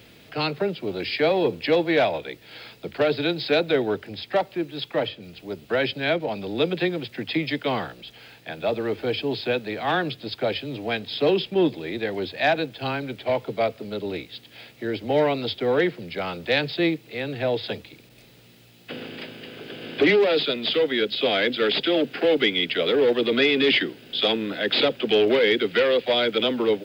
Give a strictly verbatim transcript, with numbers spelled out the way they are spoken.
Conference with a show of joviality. The president said there were constructive discussions with Brezhnev on the limiting of strategic arms, and other officials said the arms discussions went so smoothly there was added time to talk about the Middle East. Here's more on the story from John Dancy in Helsinki. The U S and Soviet sides are still probing each other over the main issue, some acceptable way to verify the number of